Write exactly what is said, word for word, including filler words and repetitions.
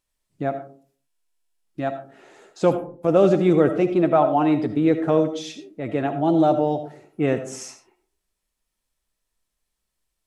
Yep. Yep. So for those of you who are thinking about wanting to be a coach, again, at one level, it's